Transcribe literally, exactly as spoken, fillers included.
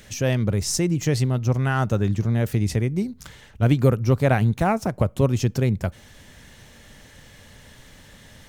dicembre, sedicesima giornata del girone F di Serie D. La Vigor giocherà in casa, quattordici e trenta